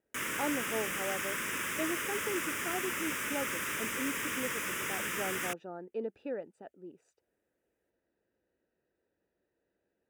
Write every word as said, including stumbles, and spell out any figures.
On the whole, however, there was something decidedly sluggish and insignificant about Jean Valjean, in appearance at least.